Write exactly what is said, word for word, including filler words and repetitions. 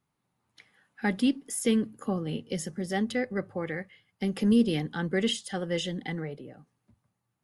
Hardeep Singh Kohli is a presenter, reporter and comedian on British television and radio.